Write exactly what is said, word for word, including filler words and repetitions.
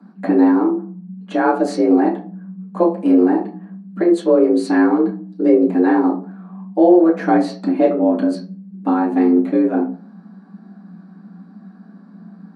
Canal, Jarvis Inlet, Cook Inlet, Prince William Sound, Lynn Canal, all were traced to headwaters by Vancouver.